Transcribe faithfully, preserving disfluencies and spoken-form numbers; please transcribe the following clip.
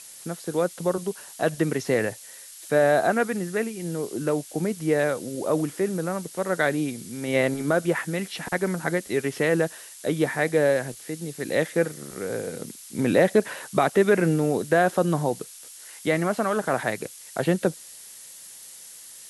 في نفس الوقت برضه قدّم رسالة. فأنا بالنسبة لي إنه لو كوميديا و أو الفيلم اللي أنا باتفرّج عليه م يعني ما بيحملش حاجة من الحاجات الرسالة، أي حاجة هتفيدني في الآخر آه، من الآخر، باعتبر إنه ده فَن هابط. يعني مثلًا أقول لك على حاجة، عشان أنت